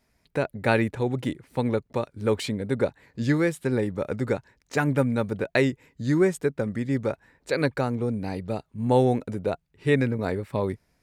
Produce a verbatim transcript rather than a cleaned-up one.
ꯇ ꯒꯥꯔꯤ ꯊꯧꯕꯒꯤ ꯐꯪꯂꯛꯄ ꯂꯧꯁꯤꯡ ꯑꯗꯨꯒ ꯌꯨ ꯑꯦꯁꯇ ꯂꯩꯕ ꯑꯗꯨꯒ ꯆꯥꯡꯗꯝꯅꯕꯗ ꯑꯩ ꯌꯨ ꯑꯦꯁꯇ ꯇꯝꯕꯤꯔꯤꯕ ꯆꯠꯅ-ꯀꯥꯡꯂꯣꯟ ꯅꯥꯏꯕ ꯃꯑꯣꯡ ꯑꯗꯨꯗ ꯍꯦꯟꯅ ꯅꯨꯡꯉꯥꯏꯕ ꯐꯥꯎꯏ꯫